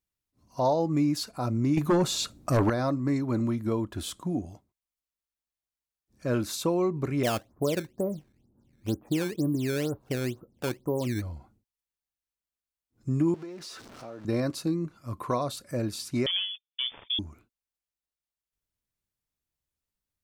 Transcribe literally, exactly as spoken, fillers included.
all mis amigos around me when we go to school. El sol brilla fuerte. The chill in the air says otoño. Nubes are dancing across el cielo.